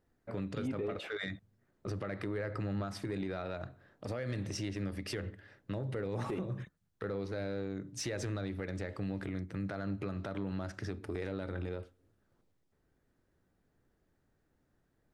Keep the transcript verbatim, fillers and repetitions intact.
con toda Y esta de parte hecho, de, o sea, para que hubiera como más fidelidad a, o sea, obviamente sigue siendo ficción, ¿no? Pero, sí, pero, o sea, sí hace una diferencia, como que lo intentaran plantar lo más que se pudiera a la realidad.